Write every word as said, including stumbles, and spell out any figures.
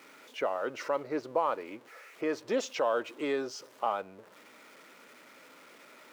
discharge from his body, his discharge is